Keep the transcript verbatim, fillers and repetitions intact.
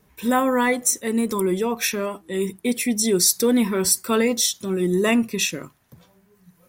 Plowright est né dans le Yorkshire et étudie au Stonyhurst College dans le Lancashire.